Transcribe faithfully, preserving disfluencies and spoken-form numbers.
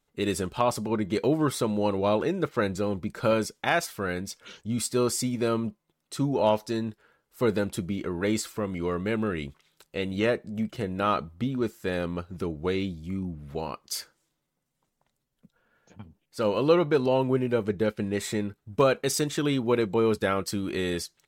It is impossible to get over someone while in the friend zone because as friends, you still see them too often for them to be erased from your memory. And yet you cannot be with them the way you want. So a little bit long-winded of a definition, but essentially what it boils down to is